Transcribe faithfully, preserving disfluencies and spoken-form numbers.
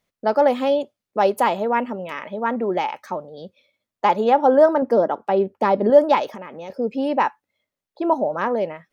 แล้วก็เลยให้ไว้ใจให้ว่านทำงานให้ว่านดูแลเขานี้แต่ทีนี้พอเรื่องมันเกิดออกไปกลายเป็นเรื่องใหญ่ขนาดนี้คือพี่แบบพี่โมโหมากเลยนะ